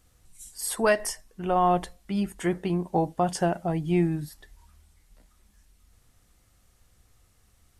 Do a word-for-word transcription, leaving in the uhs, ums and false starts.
Suet, lard, beef dripping or butter are used.